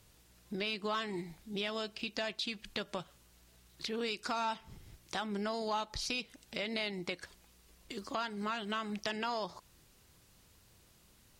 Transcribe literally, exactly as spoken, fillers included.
Meguan, miawa kita chip topa. Suika, tam no wapsi, enendik. Iguan mal nam tano.